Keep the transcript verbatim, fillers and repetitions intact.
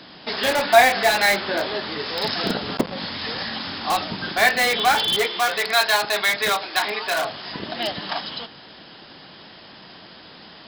बैठ जाना इस तरह से और बैठ जाए। एक बार एक बार देखना चाहते हैं, बैठे अपनी दाहिनी तरफ।